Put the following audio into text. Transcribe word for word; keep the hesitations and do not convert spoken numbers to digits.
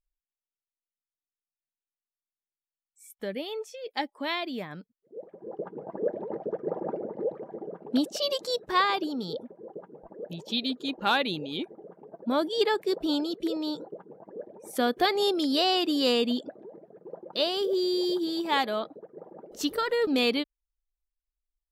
ストレンジアクアリアム。みちりきパーリミ。みちりきパーリミ。もぎろくピニピニ。外に見えりえり。えいひひはろ。チコルメル。